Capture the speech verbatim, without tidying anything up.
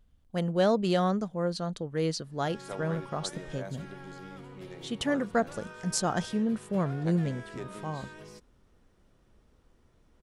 when well beyond the horizontal rays of light thrown across the pavement. She turned abruptly and saw a human form looming through the fog.